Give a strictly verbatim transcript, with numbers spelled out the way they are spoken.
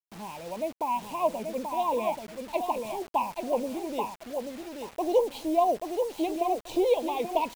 หาอะไรวะแม่งปลาข้าวใส่กูเป็นก้อนเลยไอ้สัตว์เข้าปากไอ้หัวมึงที่ดูดิหัวมึงที่ดูดิแล้วกูต้องเคี้ยวแล้วกูต้องเคี้ยวแล้วขี้ออกมาไอ้สัตว์